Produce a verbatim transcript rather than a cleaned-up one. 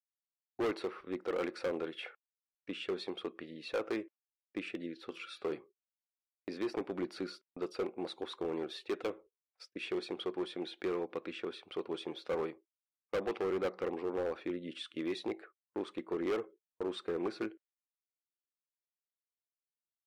Кольцев Виктор Александрович, тысяча восемьсот пятидесятый — тысяча девятьсот шестой. Известный публицист, доцент Московского университета с тысяча восемьсот восемьдесят первого по тысяча восемьсот восемьдесят второй. Работал редактором журналов «Юридический вестник», «Русский курьер», «Русская мысль»,